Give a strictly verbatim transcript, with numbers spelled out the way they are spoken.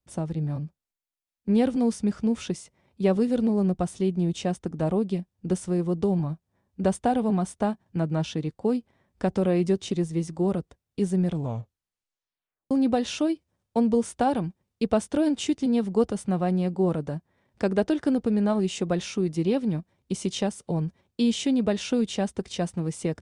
Со времен. Нервно усмехнувшись, я вывернула на последний участок дороги до своего дома, до старого моста над нашей рекой, которая идет через весь город, и замерла. Был небольшой, он был старым и построен чуть ли не в год основания города, когда только напоминал еще большую деревню, и сейчас он, и еще небольшой участок частного сектора,